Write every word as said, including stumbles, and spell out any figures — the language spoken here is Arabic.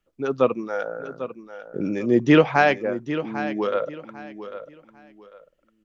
نقدر نقدر نديله حاجه نديله حاجه نديله حاجه